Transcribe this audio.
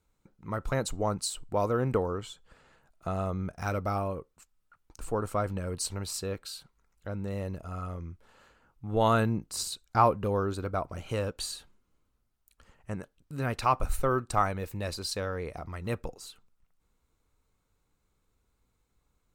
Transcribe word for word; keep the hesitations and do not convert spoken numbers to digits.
my plants once while they're indoors um, at about four to five nodes, sometimes six. And then um, once outdoors at about my hips. And then I top a third time if necessary at my nipples.